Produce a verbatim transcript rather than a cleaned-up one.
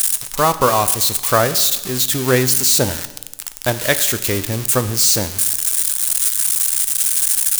proper office of Christ is to raise the sinner and extricate him from his sin.